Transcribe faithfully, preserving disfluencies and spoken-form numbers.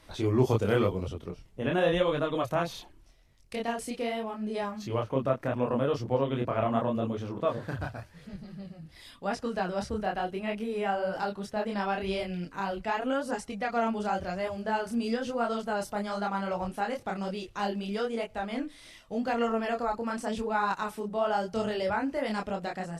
Ha sido un lujo tenerlo con nosotros. Elena de Diego, què tal, com estàs? Què tal, sí que bon dia. Si ho ha escoltat Carlos Romero, suposo que li pagarà una ronda al Moisés Hurtado. Ho ha escoltat, ho ha escoltat. El tinc aquí al, al costat i anava rient. El Carlos, estic d'acord amb vosaltres, eh? Un dels millors jugadors de l'Espanyol de Manolo González, per no dir el millor directament. Un Carlos Romero que va començar a jugar a futbol al Torre Levante, ben a prop de casa